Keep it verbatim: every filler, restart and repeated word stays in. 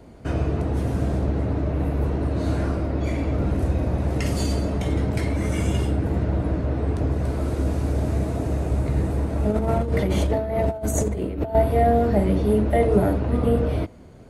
कृष्णाय वासुदेवाय हरिः परमात्मने